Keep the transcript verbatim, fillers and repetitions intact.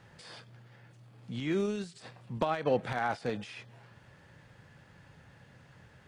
used Bible passage